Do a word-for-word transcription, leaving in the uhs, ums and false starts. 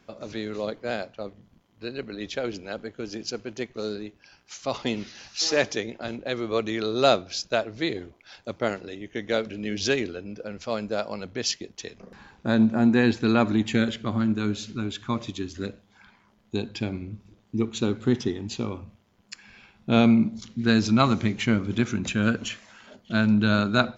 a view like that. I've deliberately chosen that because it's a particularly fine setting and everybody loves that view. Apparently you could go to New Zealand and find that on a biscuit tin. And and there's the lovely church behind those those cottages that that um, look so pretty and so on. Um, there's another picture of a different church, and uh, that